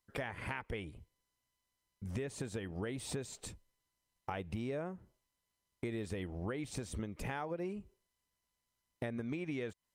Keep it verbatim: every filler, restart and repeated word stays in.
happy. This is a racist idea. It is a racist mentality. And the media is